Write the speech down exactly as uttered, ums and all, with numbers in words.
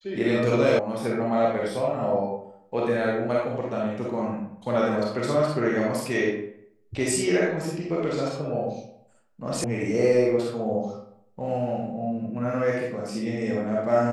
ir en torno de uno ser una mala persona o, o tener algún mal comportamiento con, con las demás personas, pero digamos que, que sí era como ese tipo de personas como, no sé, mujeriegos, como un- un- una novia que consiguen y de una pan